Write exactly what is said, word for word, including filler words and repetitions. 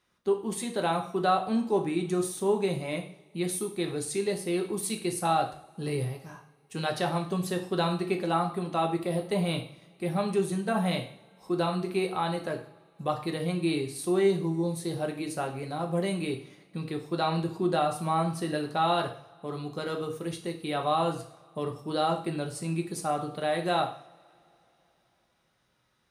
تو اسی طرح خدا ان کو بھی جو سو گئے ہیں یسوع کے وسیلے سے اسی کے ساتھ لے آئے گا۔ چنانچہ ہم تم سے خداوند کے کلام کے مطابق کہتے ہیں کہ ہم جو زندہ ہیں خداوند کے آنے تک باقی رہیں گے، سوئے ہوئوں سے ہرگز آگے نہ بڑھیں گے، کیونکہ خداوند خود آسمان سے للکار اور مقرب فرشتے کی آواز اور خدا کے نرسنگی کے ساتھ اترائے گا،